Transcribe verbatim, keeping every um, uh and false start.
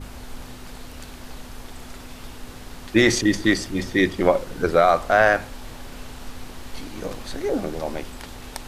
Sì, sì, sì, sì, sì, ci vo esatto. Eh. Dio, sai che non l'ho mai